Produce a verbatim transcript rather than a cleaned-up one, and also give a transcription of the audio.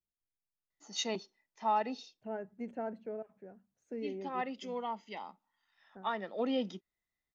Şey, tarih. Tar- dil, tarih, coğrafya. Sığ Dil, tarih, coğrafya. Ha. Aynen oraya git.